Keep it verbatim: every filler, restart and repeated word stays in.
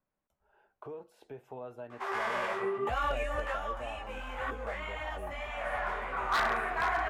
Kurz bevor seine zweijährige Kindheit vorbei war, begann der Krieg.